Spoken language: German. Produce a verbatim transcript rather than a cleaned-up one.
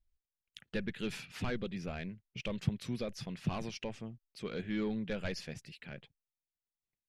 Der Begriff Fiber Design stammt vom Zusatz von Faserstoffe zur Erhöhung der Reißfestigkeit.